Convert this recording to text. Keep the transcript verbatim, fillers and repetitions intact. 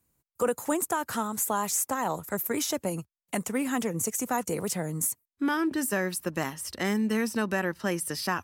Go to quince.com slash style for free shipping and three sixty-five day returns. Mom deserves the best, and there's no better place to shop